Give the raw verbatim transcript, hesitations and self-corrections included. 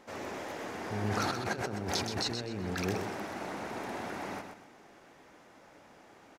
うん、書き方も気持ちがいいもの。